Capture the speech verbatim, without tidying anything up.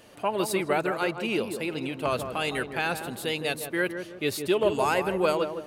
policy rather ideal, hailing Utah's pioneer past and saying that spirit is still alive and well